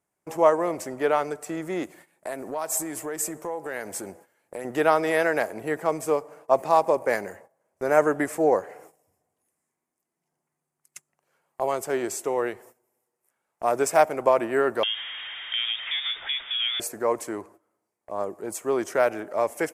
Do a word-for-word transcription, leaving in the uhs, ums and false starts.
into our rooms and get on the T V and watch these racy programs and, and get on the internet. And here comes a, a pop-up banner than ever before. I want to tell you a story. Uh, this happened about a year ago. To go to, uh, it's really tragic. A